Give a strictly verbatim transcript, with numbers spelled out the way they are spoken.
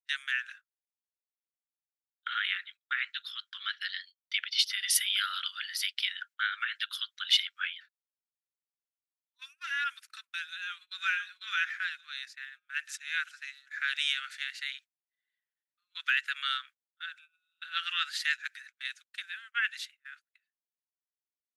جمع له. آه يعني ما عندك خطة مثلا تبي تشتري سيارة ولا زي كذا؟ ما, ما عندك خطة لشيء معين؟ والله أنا متقبل وضع وضع حالي كويس، يعني عندي سيارتي الحالية ما فيها شيء، وضعي تمام، الأغراض الشيء حقت البيت وكذا ما عندي شيء.